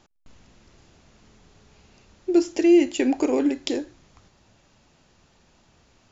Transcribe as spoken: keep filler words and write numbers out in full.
быстрее чем кролики